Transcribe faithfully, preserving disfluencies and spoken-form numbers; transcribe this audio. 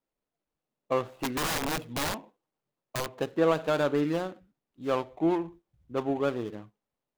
El cigró més bo, el que té la cara vella i el cul de bugadera.